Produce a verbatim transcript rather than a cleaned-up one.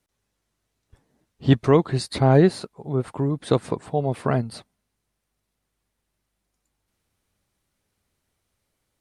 He broke his ties with groups of former friends.